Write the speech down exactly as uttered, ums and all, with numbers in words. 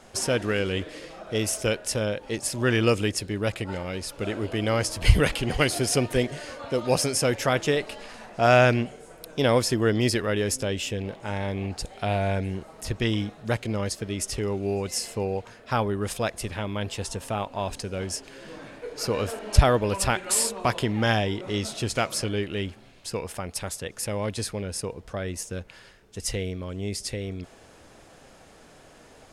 Said really is that uh, it's really lovely to be recognised, but it would be nice to be recognised for something that wasn't so tragic. Um, you know, obviously we're a music radio station, and um, to be recognised for these two awards for how we reflected how Manchester felt after those sort of terrible attacks back in May is just absolutely sort of fantastic. So I just want to sort of praise the, the team, our news team.